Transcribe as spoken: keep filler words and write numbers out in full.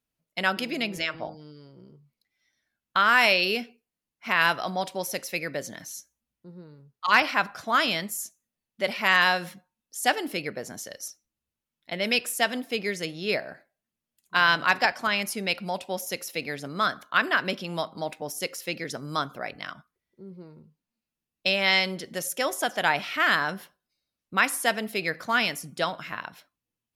And I'll give you an example. Mm. I have a multiple six-figure business. Mm-hmm. I have clients that have seven-figure businesses, and they make seven figures a year. Um, I've got clients who make multiple six figures a month. I'm not making mul- multiple six figures a month right now. Mm-hmm. And the skill set that I have, my seven-figure clients don't have.